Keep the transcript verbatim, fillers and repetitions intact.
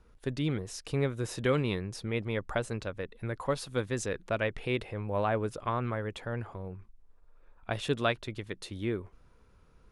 Phaedimus, king of the Sidonians, made me a present of it in the course of a visit that I paid him while I was on my return home. I should like to give it to you."